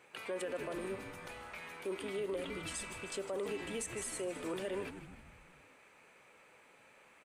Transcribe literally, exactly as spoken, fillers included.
कितना ज़्यादा पानी हो, क्योंकि ये नहर पीछे से पीछे पानी देती है, इसके से दो नहरें